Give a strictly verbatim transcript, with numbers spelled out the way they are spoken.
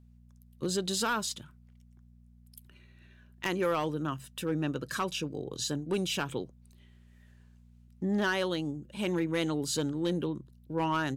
It was a disaster. And you're old enough to remember the culture wars and Wind Shuttle nailing Henry Reynolds and Lyndall Ryan